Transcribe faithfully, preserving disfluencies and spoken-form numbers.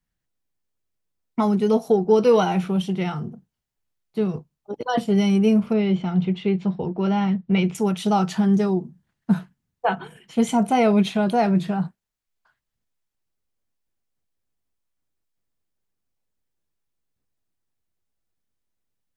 啊，我觉得火锅对我来说是这样的，就我这段时间一定会想去吃一次火锅，但每次我吃到撑就想说下再也不吃了，再也不吃了。